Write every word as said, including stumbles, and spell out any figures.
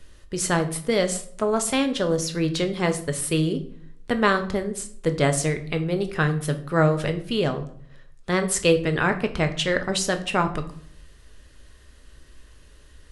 Besides this, the Los Angeles region has the sea, the mountains, the desert, and many kinds of grove and field. Landscape and architecture are subtropical.